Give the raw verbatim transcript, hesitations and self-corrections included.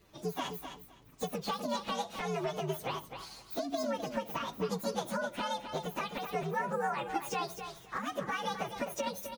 He says, just subtracting that credit from the width of the spread. Same thing with the put side. We can take the total credit if the stock price goes well below our put strikes. I'll have to buy back those put strikes